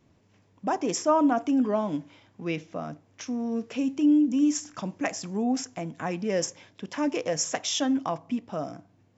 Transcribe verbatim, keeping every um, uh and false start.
But they saw nothing wrong with uh, truncating these complex rules and ideas to target a section of people.